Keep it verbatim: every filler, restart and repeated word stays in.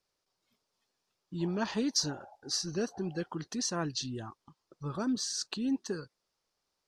Yemmaḥ-itt sdat tmeddakelt-is Ɛelǧiya, dɣa meskint